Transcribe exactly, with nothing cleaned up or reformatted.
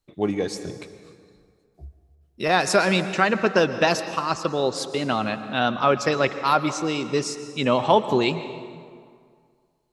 What do you guys think? Yeah, so I mean, trying to put the best possible spin on it, um, I would say, like, obviously this, you know, hopefully